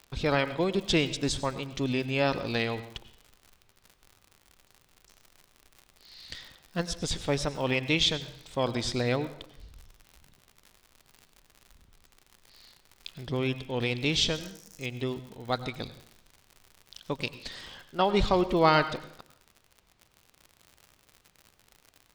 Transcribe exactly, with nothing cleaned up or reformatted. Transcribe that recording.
Here I am going to change this one into linear layout and specify some orientation for this layout. Draw it orientation into vertical. Okay, now we have to add